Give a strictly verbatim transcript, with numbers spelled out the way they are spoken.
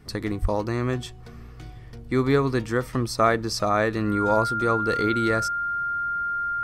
taking fall damage. You'll be able to drift from side to side, and you'll also be able to A D S